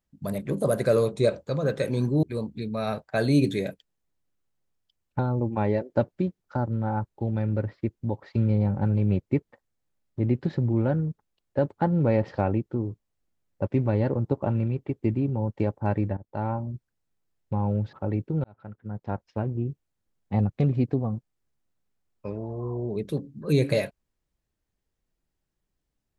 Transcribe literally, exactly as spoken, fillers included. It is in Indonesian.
Banyak juga berarti kalau tiap apa tiap minggu lima, lima kali gitu ya. Ah, lumayan, tapi karena aku membership boxingnya yang unlimited, jadi tuh sebulan kita kan bayar sekali tuh, tapi bayar untuk unlimited. Jadi mau tiap hari datang, mau sekali itu nggak akan kena charge lagi. Enaknya di situ, Bang. Oh, itu oh iya kayak